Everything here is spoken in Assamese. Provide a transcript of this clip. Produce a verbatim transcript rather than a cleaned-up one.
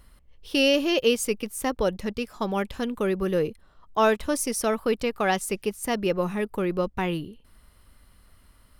সেয়েহে এই চিকিৎসা পদ্ধতিক সমৰ্থন কৰিবলৈ অৰ্থ'ছিছৰ সৈতে কৰা চিকিৎসা ব্যৱহাৰ কৰিব পাৰি।